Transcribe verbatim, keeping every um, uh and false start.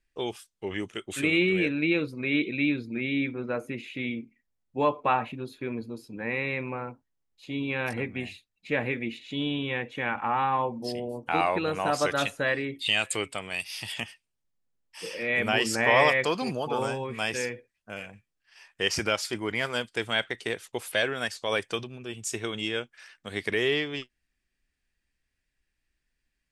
Ou, ouviu o, pri- o filme Li, primeiro? li os, li, li os livros, assisti boa parte dos filmes no cinema, tinha Também. revis, tinha revistinha, tinha Sim. álbum, tudo que Álbum, lançava nossa, eu da tinha, série, tinha tudo também. E é, na escola, todo boneco, mundo, né? Na, es- pôster. é. Esse das figurinhas, né? Teve uma época que ficou febre na escola e todo mundo a gente se reunia no recreio e